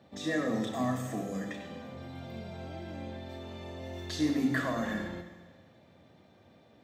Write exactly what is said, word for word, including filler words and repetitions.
Gerald R. Ford, Jimmy Carter.